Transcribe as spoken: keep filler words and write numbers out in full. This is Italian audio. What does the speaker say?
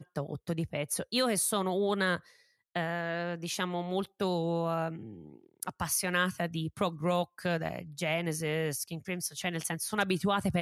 quarantotto di pezzo. Io che sono una eh, diciamo molto um, appassionata di prog rock, Genesis, King Crimson, cioè nel senso sono abituata ai